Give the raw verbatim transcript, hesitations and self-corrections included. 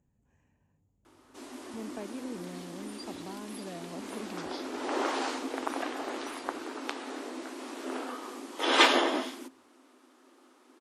มันไปที่อื่นแล้วมันกลับบ้านไปแล้ว